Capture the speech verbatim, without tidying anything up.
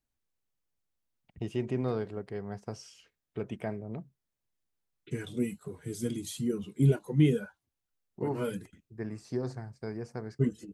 Y sí entiendo de lo que me estás platicando, ¿no? Qué rico, es delicioso. Y la comida, fue Uf, madre. deliciosa. O sea, ya sabes, Uy, sí.